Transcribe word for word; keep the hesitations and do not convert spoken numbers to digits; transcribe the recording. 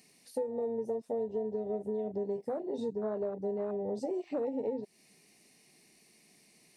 Seulement, mes enfants ils viennent de revenir de l'école, je dois leur donner à manger.